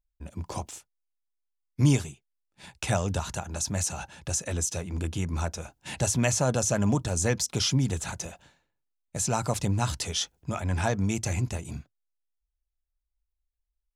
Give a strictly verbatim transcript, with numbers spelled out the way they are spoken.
im Kopf. Miri. Cal dachte an das Messer, das Alistair ihm gegeben hatte. Das Messer, das seine Mutter selbst geschmiedet hatte. Es lag auf dem Nachttisch, nur einen halben Meter hinter ihm.